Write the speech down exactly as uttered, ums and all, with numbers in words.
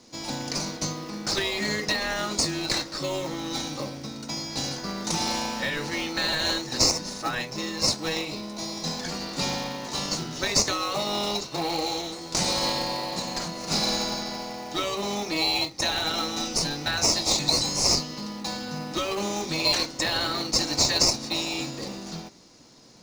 clear down to the Congo. Every man has to find his way to a place called home. Blow me down to Massachusetts, blow me down to the Chesapeake Bay.